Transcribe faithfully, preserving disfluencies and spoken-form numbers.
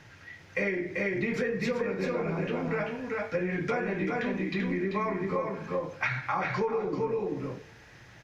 e, e difensore della natura, per il bene di tutti mi rivolgo a coloro